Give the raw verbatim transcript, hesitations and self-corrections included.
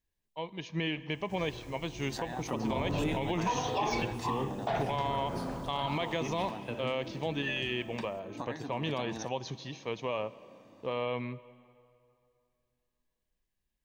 Oh, mais, mais, mais pas pour Nike, mais en fait je sais pas pourquoi je suis parti dans Nike, en gros juste ici, pour un, un magasin euh, qui vend des, bon bah je vais pas te faire en mille, hein, savoir des soutifs, euh, tu vois, euh,